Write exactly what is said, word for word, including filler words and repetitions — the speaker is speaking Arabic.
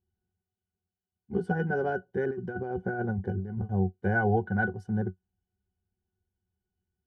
وصاحبنا ده بقى التالت ده بقى فعلا كلمها وبتاع، وهو كان عارف اصلا ان هي